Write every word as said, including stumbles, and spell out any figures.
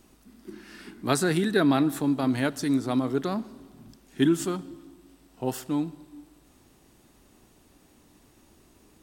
Was erhielt der Mann vom barmherzigen Samariter? Hilfe, Hoffnung.